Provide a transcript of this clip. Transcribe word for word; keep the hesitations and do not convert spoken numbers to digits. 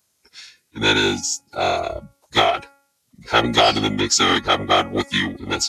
and that is uh, God. Having God in the mix, or having God with you in that